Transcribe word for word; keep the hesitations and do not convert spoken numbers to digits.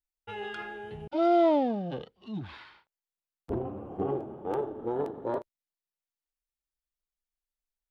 Oh, oof.